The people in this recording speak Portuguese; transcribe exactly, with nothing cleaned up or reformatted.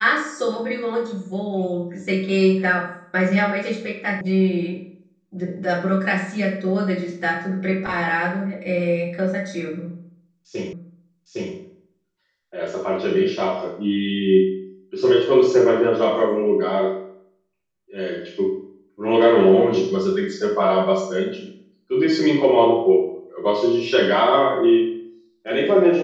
sobre onde vou, que sei que e tal, mas realmente a expectativa de, de- da burocracia toda, de estar tudo preparado, é cansativo. Sim, sim. Essa parte é bem chata. E principalmente quando você vai viajar para algum lugar, é, tipo, para um lugar longe, que você tem que se preparar bastante, tudo isso me incomoda um pouco. Eu gosto de chegar e. Eu nem planejo